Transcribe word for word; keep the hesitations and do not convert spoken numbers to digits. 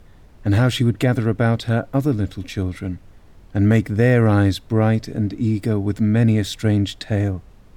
and how she would gather about her other little children, and make their eyes bright and eager with many a strange tale,